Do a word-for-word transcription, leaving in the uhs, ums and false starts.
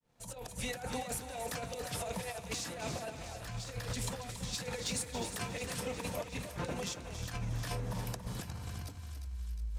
Vira duas mãos pra toda a favela, encher a bala. Chega de fome, chega de estudo, entre pro bem, tamo junto.